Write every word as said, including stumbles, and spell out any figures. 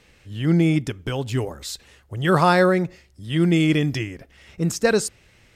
You need to build yours. When you're hiring, you need Indeed. Instead of